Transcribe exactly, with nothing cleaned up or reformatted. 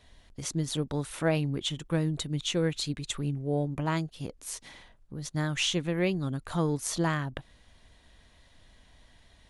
This miserable frame, which had grown to maturity between warm blankets, was now shivering on a cold slab.